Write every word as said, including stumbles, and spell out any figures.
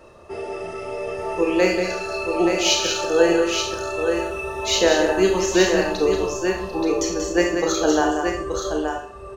הולך ומשתחרר, שהאוויר עוזב אותו ומתמזג בחלל.